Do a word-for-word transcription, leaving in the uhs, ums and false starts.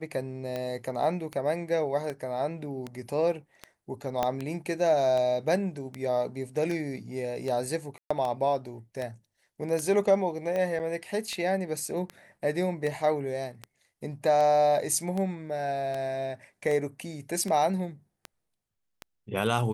كان كان عنده كمانجا، وواحد كان عنده جيتار، وكانوا عاملين كده بند وبيفضلوا يعزفوا كده مع بعض وبتاع، ونزلوا كام أغنية. هي ما نجحتش يعني، بس اهو اديهم بيحاولوا يعني. انت اسمهم آه، كايروكي، تسمع عنهم؟ يا لهوي،